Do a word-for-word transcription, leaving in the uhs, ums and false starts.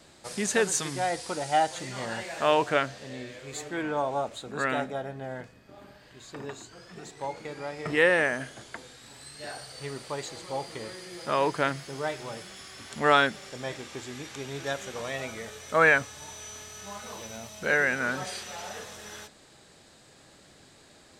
He's had some... The guy had put a hatch in here. Oh, okay. And he, he screwed it all up. So this right. guy got in there. You see this, this bulkhead right here? Yeah. He replaced this bulkhead. Oh, okay. The right way. Right. To make it, because you need, you need that for the landing gear. Oh, yeah. You know? Very nice.